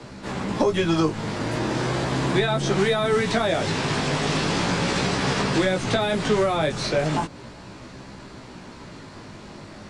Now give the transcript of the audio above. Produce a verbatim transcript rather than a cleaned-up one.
How do you do? We are, we are retired. We have time to ride. Um.